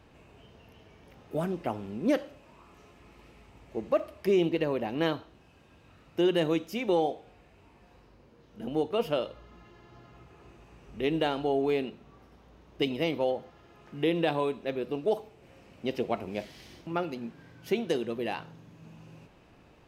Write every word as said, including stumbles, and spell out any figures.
quan trọng nhất của bất kỳ một cái đại hội đảng nào, từ đại hội chi bộ, đảng bộ cơ sở đến đảng bộ huyện, tỉnh, thành phố, đến đại hội đại biểu toàn quốc, nhất sự quan trọng nhất, mang tính sinh tử đối với đảng.